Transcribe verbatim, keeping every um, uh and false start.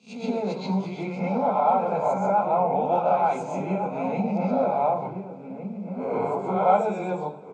Não tinha nem nada, né? Não, vou botar mais cedo, nem nada. Eu fui várias vezes.